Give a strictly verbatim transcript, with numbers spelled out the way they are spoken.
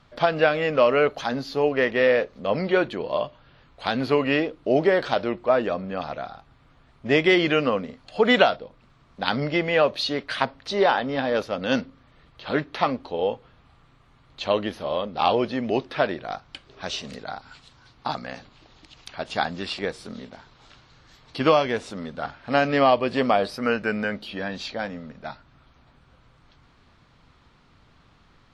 판장이 너를 관속에게 넘겨주어 관속이 옥에 가둘까 염려하라. 내게 이르노니 홀이라도 남김이 없이 갚지 아니하여서는 결탄코 저기서 나오지 못하리라 하시니라. 아멘. 같이 앉으시겠습니다. 기도하겠습니다. 하나님 아버지 말씀을 듣는 귀한 시간입니다.